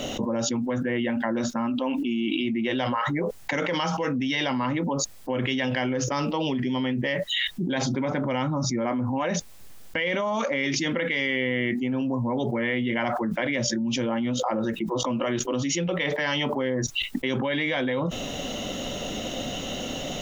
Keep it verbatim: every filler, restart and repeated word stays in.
colaboración pues de Giancarlo Stanton y, y D J Lamagio. Creo que más por D J Lamagio, pues porque Giancarlo Stanton últimamente, las últimas temporadas no han sido las mejores, pero él siempre que tiene un buen juego puede llegar a aportar y hacer muchos daños a los equipos contrarios. Pero sí siento que este año pues ellos pueden llegar lejos.